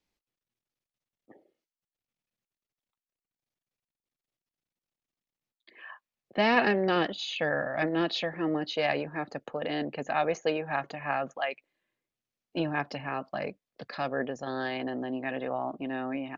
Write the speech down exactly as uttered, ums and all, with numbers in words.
That I'm not sure. I'm not sure how much, yeah, you have to put in because obviously you have to have like you have to have like the cover design and then you got to do all, you know, you